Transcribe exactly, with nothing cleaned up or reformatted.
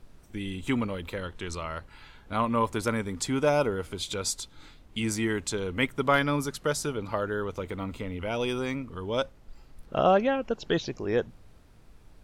the humanoid characters are. And I don't know if there's anything to that, or if it's just easier to make the binos expressive and harder with like an Uncanny Valley thing, or what? Uh, yeah, that's basically it.